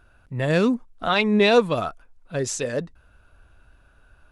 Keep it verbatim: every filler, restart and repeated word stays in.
"No, I never," I said.